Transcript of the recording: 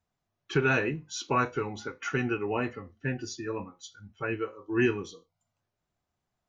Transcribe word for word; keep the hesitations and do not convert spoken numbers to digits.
Today, spy films have trended away from fantasy elements in favor of realism.